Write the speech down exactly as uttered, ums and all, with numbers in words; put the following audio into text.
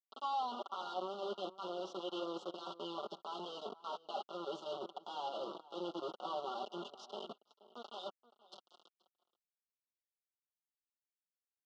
Uh, when you're looking at one of those videos and not being able to find it and how that isn't uh, anything at all uh, interesting. Okay.